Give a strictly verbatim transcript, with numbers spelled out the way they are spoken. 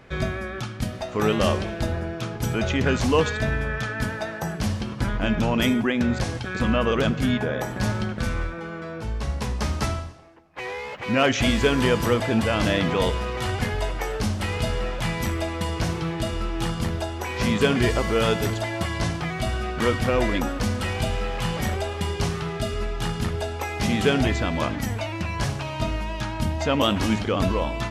for a love that she has lost, and morning brings another empty day. Now she's only a broken down angel. She's only a bird that broke her wing. She's only someone, someone who's gone wrong.